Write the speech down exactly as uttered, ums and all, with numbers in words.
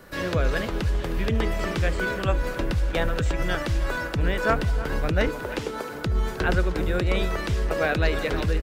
भयो भने विभिन्न किसिमका सिक्नुलक ज्ञानहरू सिक्न हुनेछ भन्दै आजको भिडियो यही तपाईहरुलाई देखाउँदै